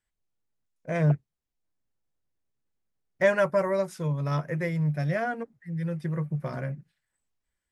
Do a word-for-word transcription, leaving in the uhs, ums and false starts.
È, è una parola sola ed è in italiano, quindi non ti preoccupare.